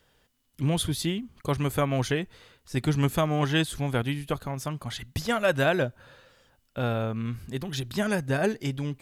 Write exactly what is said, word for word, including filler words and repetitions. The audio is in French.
Mon souci, quand je me fais à manger, c'est que je me fais à manger souvent vers dix-huit heures quarante-cinq quand j'ai bien la dalle. Euh, et donc j'ai bien la dalle et donc